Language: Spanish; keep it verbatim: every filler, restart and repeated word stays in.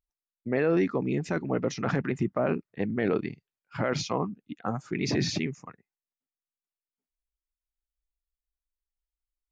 Melody comienza como el personaje principal en "Melody", "Her Song" y "Unfinished Symphony".